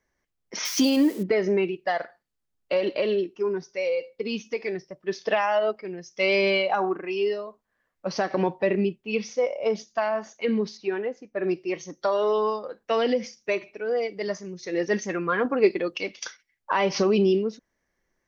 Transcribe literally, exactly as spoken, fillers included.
sin desmeritar el, el que uno esté triste, que uno esté frustrado, que uno esté aburrido. O sea, como permitirse estas emociones y permitirse todo, todo el espectro de, de las emociones del ser humano, porque creo que a eso vinimos.